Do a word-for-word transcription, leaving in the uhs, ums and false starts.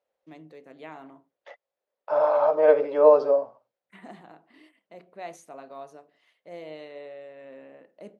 Mento italiano. Ah, meraviglioso. È questa la cosa. Ehm, e